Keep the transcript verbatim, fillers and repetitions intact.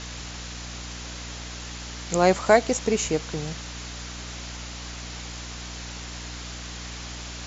лайфхаки с прищепками